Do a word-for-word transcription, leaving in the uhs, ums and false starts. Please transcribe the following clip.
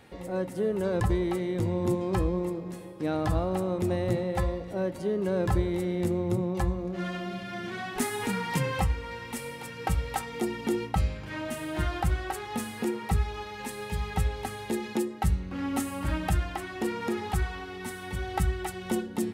अजनबी हूँ यहाँ मैं अजनबी हूँ।